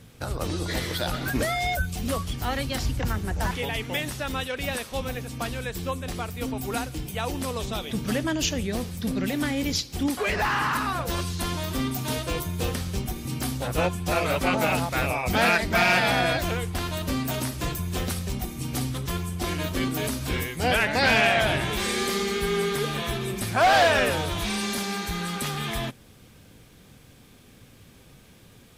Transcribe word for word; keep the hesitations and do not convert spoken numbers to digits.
O sea... Dios, ahora ya sí que me has matado. Que la inmensa mayoría de jóvenes españoles son del Partido Popular y aún no lo saben. Tu problema no soy yo, tu problema eres tú. ¡Cuidado! ¡Hey!